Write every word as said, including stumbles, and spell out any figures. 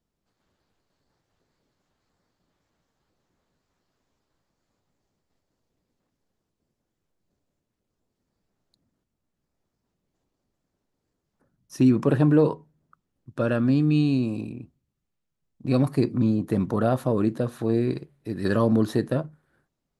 Sí, por ejemplo, para mí mi, digamos que mi temporada favorita fue eh, de Dragon Ball Z,